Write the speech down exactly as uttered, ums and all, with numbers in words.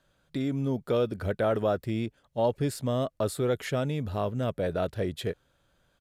ટીમનું કદ ઘટાડવાથી ઓફિસમાં અસુરક્ષાની ભાવના પેદા થઈ છે.